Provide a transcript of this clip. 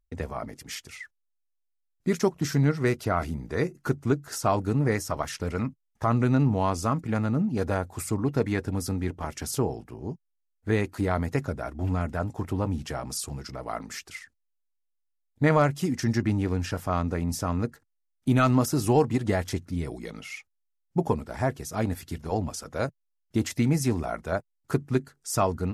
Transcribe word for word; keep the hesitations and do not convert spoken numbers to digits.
devam etmiştir. Birçok düşünür ve kâhin de kıtlık, salgın ve savaşların Tanrı'nın muazzam planının ya da kusurlu tabiatımızın bir parçası olduğu ve kıyamete kadar bunlardan kurtulamayacağımız sonucuna varmıştır. Ne var ki üçüncü bin yılın şafağında insanlık, inanması zor bir gerçekliğe uyanır. Bu konuda herkes aynı fikirde olmasa da, geçtiğimiz yıllarda kıtlık, salgın,